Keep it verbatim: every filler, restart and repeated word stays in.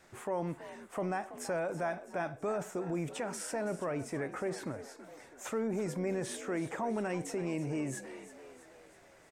From, from that, uh, that, that birth that we've just celebrated at Christmas, through his ministry culminating in his